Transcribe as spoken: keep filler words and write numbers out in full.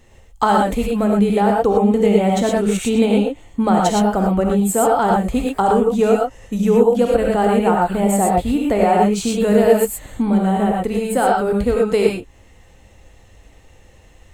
आर्थिक मंदीला तोंड देण्याच्या दृष्टीने माझ्या कंपनीचं आर्थिक आरोग्य योग्य प्रकारे राखण्यासाठी तयारीची गरज मला रात्री जागं ठेवते.